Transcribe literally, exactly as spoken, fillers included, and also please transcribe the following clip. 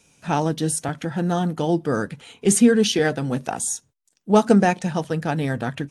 Oncologist Doctor Hanan Goldberg is here to share them with us. Welcome back to HealthLink on Air, Doctor